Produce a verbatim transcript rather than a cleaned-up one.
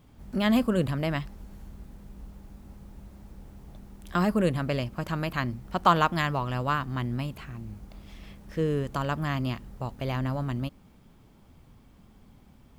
งั้นให้คนอื่นทำได้ไหมเอาให้คนอื่นทำไปเลยเพราะทำไม่ทันเพราะตอนรับงานบอกแล้วว่ามันไม่ทันคือตอนรับงานเนี่ยบอกไปแล้วนะว่ามันไม่